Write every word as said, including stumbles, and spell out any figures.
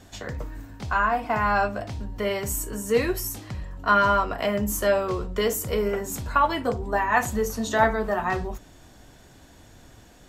Sure. I have this Zeus, um, and so this is probably the last distance driver that I will